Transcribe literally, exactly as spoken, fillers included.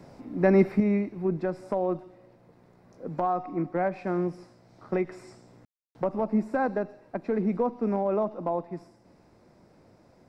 than if he would just sold bulk impressions, clicks. But what he said that actually he got to know a lot about his